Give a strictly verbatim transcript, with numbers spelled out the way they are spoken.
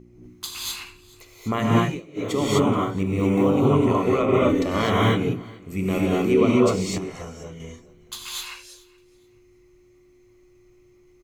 Mayai ya kuchoma ni miongoni mwa vyakula vya mtaani vinavyoliwa nchini Tanzania.